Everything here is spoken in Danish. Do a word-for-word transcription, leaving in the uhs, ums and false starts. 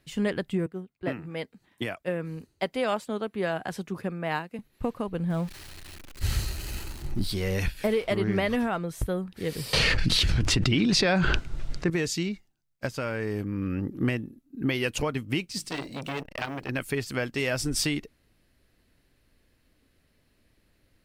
traditionelt er dyrket blandt mm. mænd. Yeah. Øhm, er det også noget, der bliver, altså du kan mærke på Copenhagen? Ja. Yeah. Er det, er det et mandehørmet sted, Jeppe? Til dels, ja. Det vil jeg sige. Altså, øhm, men, men jeg tror, det vigtigste igen er med den her festival, det er sådan set,